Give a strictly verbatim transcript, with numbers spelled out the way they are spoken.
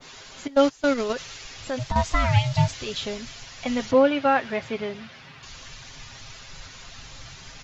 Siloso Road, Santasi Ranger Station, and the Boulevard Residence.